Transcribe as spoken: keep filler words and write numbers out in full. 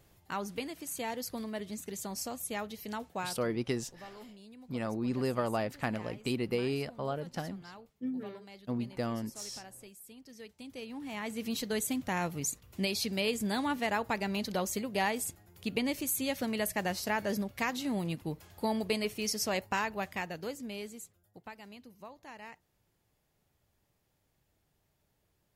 aos beneficiários com número de inscrição social de final quatro. Story because, you know, we live our life kind of like day to day a lot of the time, mm-hmm. and we don't. seiscentos e oitenta e um reais e vinte e dois centavos. Neste mês não haverá o pagamento do auxílio gás, que beneficia famílias cadastradas no CAD único. Como o benefício só é pago a cada dois meses, o pagamento voltará